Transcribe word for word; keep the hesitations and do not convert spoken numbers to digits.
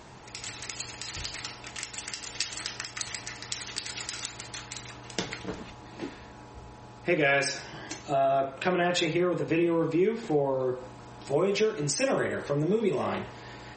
Hey guys, uh, coming at you here with a video review for Voyager Incinerator from the movie line.